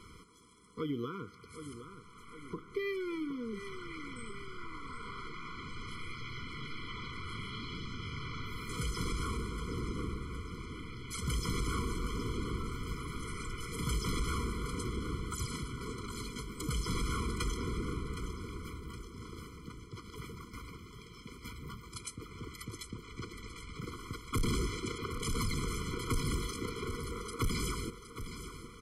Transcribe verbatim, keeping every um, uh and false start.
Oh, you laughed. Oh, you laughed. ¿Por qué?